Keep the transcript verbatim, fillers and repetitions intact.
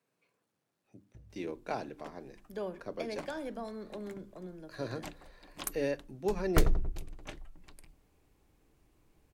diyor galiba hani. Doğru. Kabaca. Evet galiba onun onun onun lafı. e, bu hani